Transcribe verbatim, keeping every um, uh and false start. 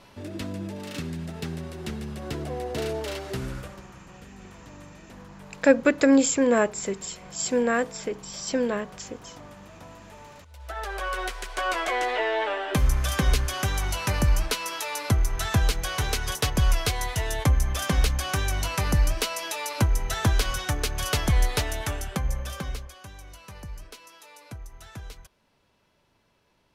Как будто мне семнадцать, семнадцать, семнадцать.